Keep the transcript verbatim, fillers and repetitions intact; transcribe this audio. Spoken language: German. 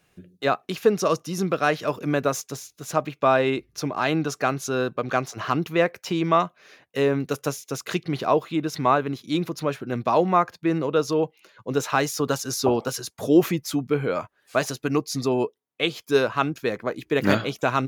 Ja, ich finde so aus diesem Bereich auch immer, das das das habe ich bei zum einen das Ganze beim ganzen Handwerk-Thema, ähm, das das das kriegt mich auch jedes Mal, wenn ich irgendwo zum Beispiel in 'nem Baumarkt bin oder so und das heißt so, das ist so das ist Profi-Zubehör. Weißt du, das benutzen so echte Handwerker, weil ich bin ja kein Ja. echter Handwerker.